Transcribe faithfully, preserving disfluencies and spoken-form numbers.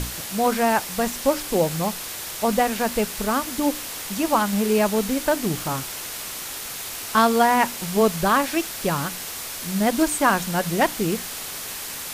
може безкоштовно одержати правду Євангелія води та духа. Але вода життя недосяжна для тих,